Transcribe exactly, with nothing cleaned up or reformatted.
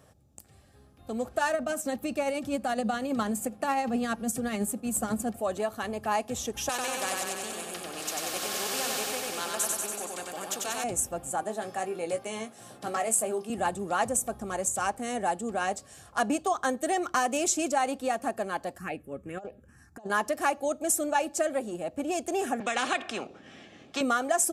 तो मुख्तार अब्बास नकवी कह रहे हैं कि ये तालिबानी मानसिकता है। वहीं आपने सुना एनसीपी सांसद फौजिया खान ने कहा है कि शिक्षा में राजनीति नहीं होनी चाहिए। लेकिन वो भी हम देख रहे हैं कि मामला सुप्रीम कोर्ट में पहुंच चुका है। इस वक्त ज्यादा जानकारी ले लेते हैं। हमारे सहयोगी राजू राज इस वक्त हमारे साथ हैं। राजू राज, अभी तो अंतरिम आदेश ही जारी किया था कर्नाटक हाईकोर्ट ने और कर्नाटक हाईकोर्ट में सुनवाई चल रही है, फिर ये इतनी हड़बड़ाहट क्यों कि मामला